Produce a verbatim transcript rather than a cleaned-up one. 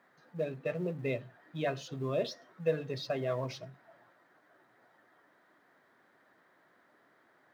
del terme d'Er i al sud-oest del de Sallagosa.